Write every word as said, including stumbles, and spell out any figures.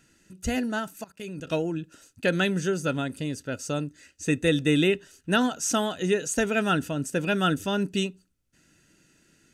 tellement fucking drôle que même juste devant quinze personnes, c'était le délire. Non, son, c'était vraiment le fun. C'était vraiment le fun. Puis